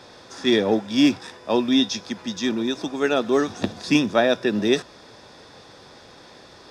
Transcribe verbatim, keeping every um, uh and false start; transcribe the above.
se ao Gui, ao Luigi que pediram isso, o governador, sim, vai atender.